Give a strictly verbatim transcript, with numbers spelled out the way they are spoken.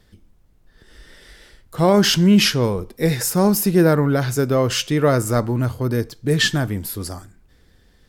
کاش میشد احساسی که در اون لحظه داشتی رو از زبون خودت بشنویم سوزان.